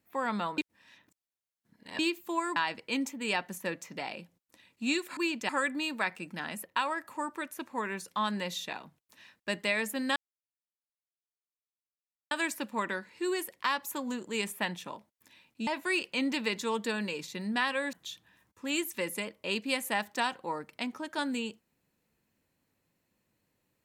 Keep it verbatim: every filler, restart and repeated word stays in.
for a moment. Before we dive into the episode today, you've heard me recognize our corporate supporters on this show, but there's another Another supporter who is absolutely essential. Every individual donation matters. Please visit A P S F dot org and click on the